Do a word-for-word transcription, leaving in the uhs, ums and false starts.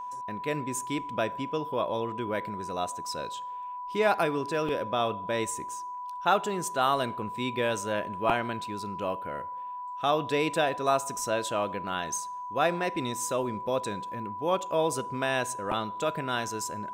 and can be skipped by people who are already working with Elasticsearch. Here I will tell you about basics. How to install and configure the environment using Docker. How data at Elasticsearch are organized. Why mapping is so important and what all that mess around tokenizers and